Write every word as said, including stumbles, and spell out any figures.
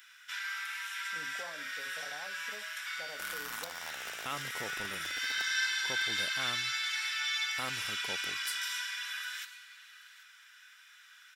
in quanto fra l'altro caratterizza aankoppelen, koppelde aan, aangekoppeld.